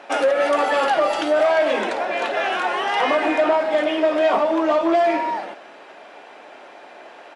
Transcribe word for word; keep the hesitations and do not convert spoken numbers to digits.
Amat di tempat yang ini namanya haul-hauling.